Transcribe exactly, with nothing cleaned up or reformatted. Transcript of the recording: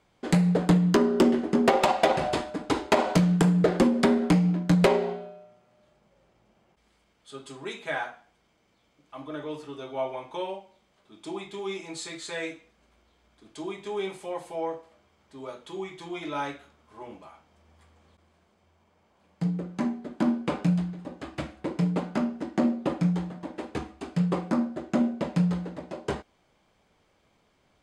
So to recap, I'm going to go through the guaguancó, to tui tui in six eight, to tui tui in four four, to a tui tui like rumba.